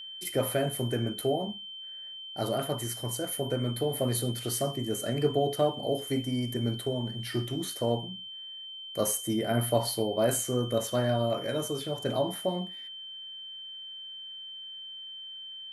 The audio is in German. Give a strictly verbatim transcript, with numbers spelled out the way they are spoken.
richtiger Fan von Dementoren. Also einfach dieses Konzept von Dementoren fand ich so interessant, wie die das eingebaut haben, auch wie die Dementoren introduced haben, dass die einfach so, weißt du, das war ja, erinnerst du dich noch den Anfang?